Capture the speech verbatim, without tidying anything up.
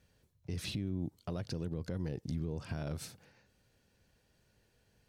if you elect a Liberal government, you will have